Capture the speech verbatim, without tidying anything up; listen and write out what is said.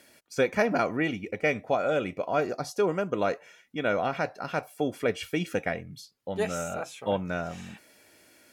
So it came out really, again, quite early, but I, I still remember, like, you know, I had I had full-fledged FIFA games on yes, uh, that's right. on um,